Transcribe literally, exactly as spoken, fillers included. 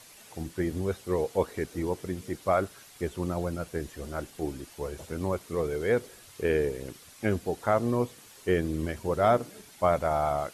cumplir nuestro objetivo principal, que es una buena atención al público. Este es nuestro deber, eh, enfocarnos en mejorar para